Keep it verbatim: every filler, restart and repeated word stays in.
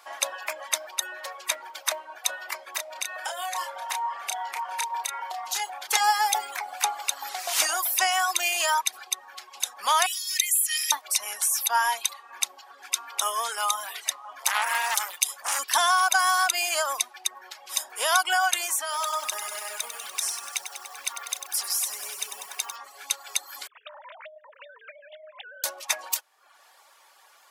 You fill me up, my heart is satisfied. Oh Lord, ah, you cover me, oh, your glory's all there is to see.